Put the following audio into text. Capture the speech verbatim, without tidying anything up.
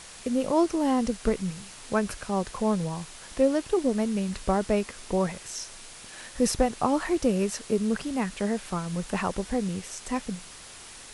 In the old land of Brittany, once called Cornwall, there lived a woman named Barbaik Bourhis, who spent all her days in looking after her farm with the help of her niece Tephany.